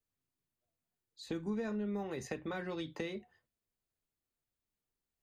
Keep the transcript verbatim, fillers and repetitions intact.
Ce gouvernement et cette majorité